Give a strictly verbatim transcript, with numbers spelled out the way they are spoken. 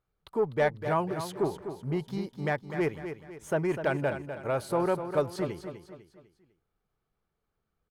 को background score Mickey McCleary, Samir Tandon र सौरभ कल्सीले